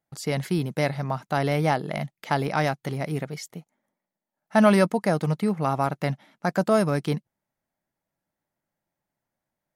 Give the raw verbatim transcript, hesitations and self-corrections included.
Sien fiini perhe mahtailee jälleen, Callie ajatteli ja irvisti. Hän oli jo pukeutunut juhlaa varten, vaikka toivoikin,